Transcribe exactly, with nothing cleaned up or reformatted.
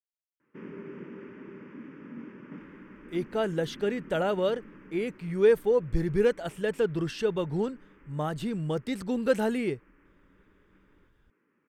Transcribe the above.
एका लष्करी तळावर एक यू.एफ.ओ. भिरभिरत असल्याचं दृश्य बघून माझी मतीच गुंग झालीय.